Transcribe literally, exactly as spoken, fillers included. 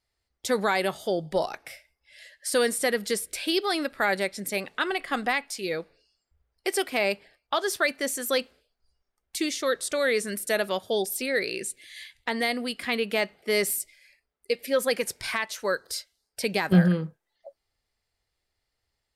to write a whole book. So instead of just tabling the project and saying, I'm going to come back to you, it's okay. I'll just write this as like two short stories instead of a whole series. And then we kind of get this, it feels like it's patchworked together. Mm-hmm.